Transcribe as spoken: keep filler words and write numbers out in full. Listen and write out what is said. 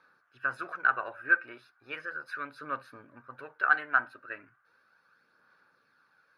Die versuchen aber auch wirklich, jede Situation zu nutzen, um Produkte an den Mann zu bringen.